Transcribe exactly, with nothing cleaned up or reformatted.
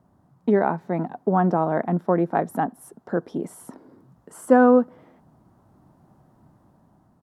you're offering one dollar and forty-five cents per piece. So